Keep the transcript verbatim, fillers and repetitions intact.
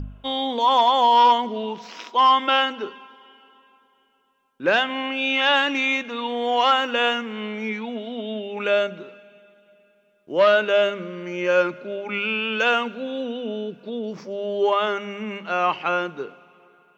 الله الصمد لم يلد ولم يولد ولم يكن له كفوا أحد